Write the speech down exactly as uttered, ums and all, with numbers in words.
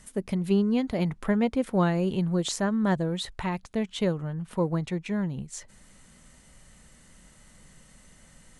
the convenient and primitive way in which some mothers packed their children for winter journeys.